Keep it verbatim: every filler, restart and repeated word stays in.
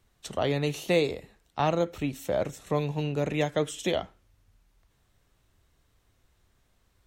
Troi yn ei lle ar y priffyrdd rhwng Hwngari ac Awstria.